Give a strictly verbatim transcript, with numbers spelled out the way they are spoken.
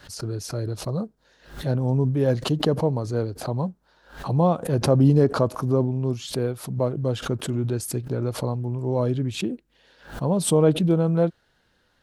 vesaire falan. Yani onu bir erkek yapamaz, evet, tamam. Ama e, tabii yine katkıda bulunur, işte f- ba- başka türlü desteklerde falan bulunur, o ayrı bir şey. Ama sonraki dönemler